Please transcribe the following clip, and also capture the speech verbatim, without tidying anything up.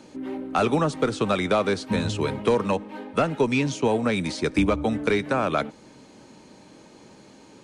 Algunas personalidades en su entorno dan comienzo a una iniciativa concreta a la